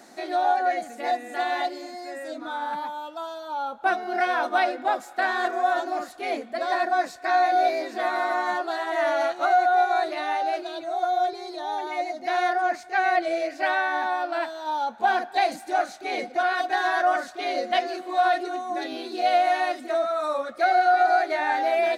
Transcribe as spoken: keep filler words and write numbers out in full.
Зеленой свет зари зимала, по правой бок сторонушки дорожка лежала. Ой, ой, дорожка лежала, по той стежке до дорожки, да не ходят, не ездят.